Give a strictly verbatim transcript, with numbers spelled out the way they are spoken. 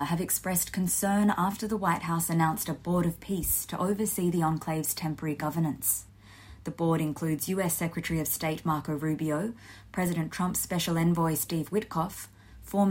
have expressed concern after the White House announced a board of peace to oversee the enclave's temporary governance. The board includes U S Secretary of State Marco Rubio, President Trump's Special Envoy Steve Witkoff,